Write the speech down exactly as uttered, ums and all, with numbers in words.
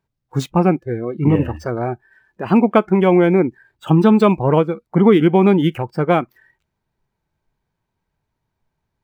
구십 퍼센트예요. 임금 네. 격차가. 근데 한국 같은 경우에는 점점점 벌어져, 그리고 일본은 이 격차가